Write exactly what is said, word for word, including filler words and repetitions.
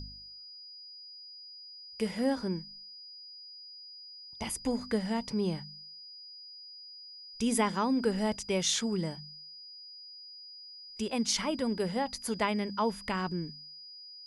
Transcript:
Gehören. Das Buch gehört mir. Dieser Raum gehört der Schule. Die Entscheidung gehört zu deinen Aufgaben.